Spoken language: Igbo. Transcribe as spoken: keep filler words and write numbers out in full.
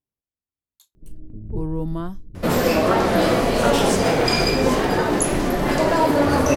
oroma